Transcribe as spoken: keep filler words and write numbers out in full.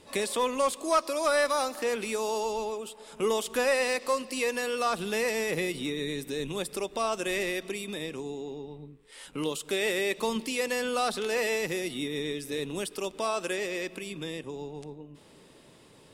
Que son los cuatro evangelios los que contienen las leyes de nuestro Padre primero, los que contienen las leyes de nuestro Padre primero.